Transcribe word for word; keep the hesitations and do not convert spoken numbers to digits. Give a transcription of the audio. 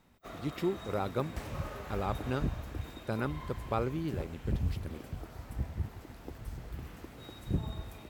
یہِ چھُ راگم، الاپنا، تنم تہٕ پلوی لائنہِ پٮ۪ٹھ مشتمل۔